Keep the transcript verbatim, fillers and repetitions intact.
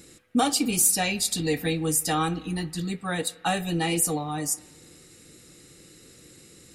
Much of his stage delivery was done in a deliberate, over-nasalised